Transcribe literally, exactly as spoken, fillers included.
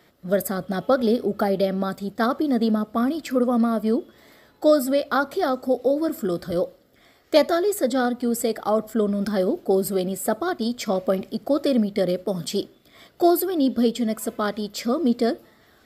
વરસાદના પગલે ઉકાઈ ડેમમાંથી તાપી નદીમાં પાણી છોડવામાં આવ્યું. કોઝવે આખે આખો ઓવરફ્લો થયો. તેતાલીસ હજાર ક્યુસેક આઉટફ્લો નોંધાયો. કોઝવેની સપાટી છ પોઈન્ટ ઇકોતેર મીટરે પહોંચી. કોઝવેની ભયજનક સપાટી છ મીટર.